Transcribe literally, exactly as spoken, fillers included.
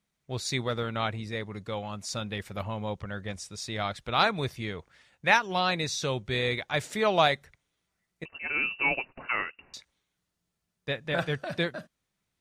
We'll see whether or not he's able to go on Sunday for the home opener against the Seahawks. But I'm with you. That line is so big. I feel like they're, they're, they're, they're,